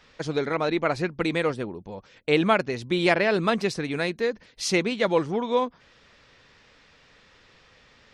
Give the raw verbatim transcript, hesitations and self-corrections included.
caso del Real Madrid para ser primeros de grupo. El martes, Villarreal, Manchester United, Sevilla, Wolfsburgo.